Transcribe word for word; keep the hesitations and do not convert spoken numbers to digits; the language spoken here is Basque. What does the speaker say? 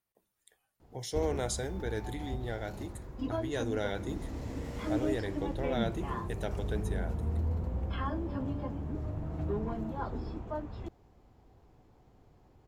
Oso ona zen bere driblinagatik, abiaduragatik, baloiaren kontrolagatik eta potentziagatik.